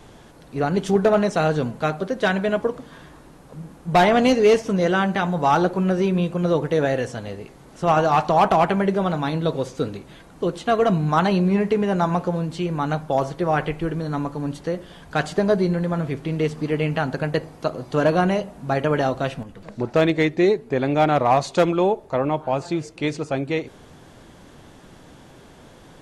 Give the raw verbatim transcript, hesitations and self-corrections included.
ఇవన్నీ చూడడం అనేది సహజం. కాకపోతే చనిపోయినప్పుడు భయం అనేది వేస్తుంది. ఎలా అంటే అమ్మ వాళ్ళకున్నది మీకున్నది ఒకటే వైరస్ అనేది. సో అది ఆ థాట్ ఆటోమేటిక్గా మన మైండ్లోకి వస్తుంది. వచ్చినా కూడా మన ఇమ్యూనిటీ మీద నమ్మకం ఉంచి, మన పాజిటివ్ యాటిట్యూడ్ మీద నమ్మకం ఉంచితే ఖచ్చితంగా దీని నుండి మనం ఫిఫ్టీన్ డేస్ పీరియడ్ ఏంటి అంతకంటే త్వరగానే బయటపడే అవకాశం ఉంటుంది. మొత్తానికైతే తెలంగాణ రాష్ట్రంలో కరోనా పాజిటివ్ కేసుల సంఖ్య